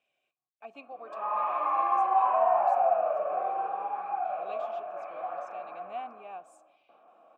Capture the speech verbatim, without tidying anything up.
I think what we're talking about is a, is a pattern or something that's a very long relationship that's very long standing. And then, yes,